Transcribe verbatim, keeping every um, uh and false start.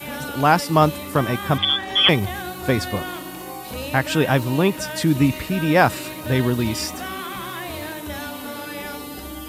last month from a company Facebook. Actually, I've linked to the P D F they released